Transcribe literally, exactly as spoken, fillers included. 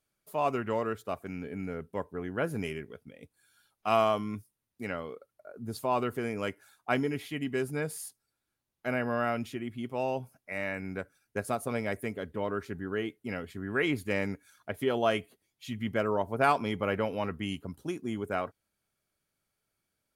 father-daughter stuff in in the book really resonated with me. Um, you know, this father feeling like I'm in a shitty business and I'm around shitty people, and that's not something I think a daughter should be ra- you know, should be raised in. I feel like she'd be better off without me, but I don't want to be completely without